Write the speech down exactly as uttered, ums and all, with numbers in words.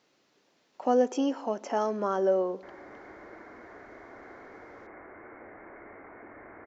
Quality Hotel Marlow